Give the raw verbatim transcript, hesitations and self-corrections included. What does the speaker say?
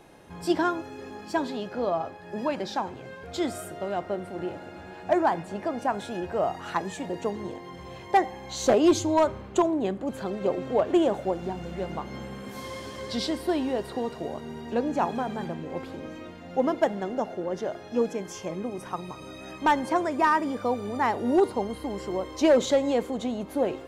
嵇康像是一个无畏的少年，至死都要奔赴烈火；而阮籍更像是一个含蓄的中年。但谁说中年不曾有过烈火一样的愿望呢？只是岁月蹉跎，棱角慢慢的磨平，我们本能的活着，又见前路苍茫，满腔的压力和无奈无从诉说，只有深夜付之一醉，